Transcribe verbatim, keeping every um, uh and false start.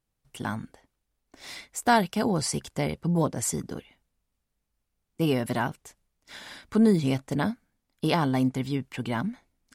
land. Starka åsikter på båda sidor. Det är överallt. På nyheterna, i alla intervjuprogram,